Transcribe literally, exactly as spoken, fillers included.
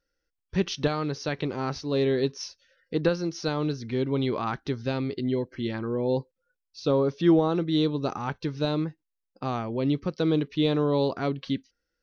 pitch down a second oscillator. It's it doesn't sound as good when you octave them in your piano roll. So if you want to be able to octave them uh, when you put them into piano roll, I would keep